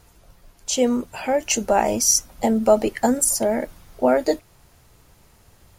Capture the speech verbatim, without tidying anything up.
Jim Hurtubise and Bobby Unser were the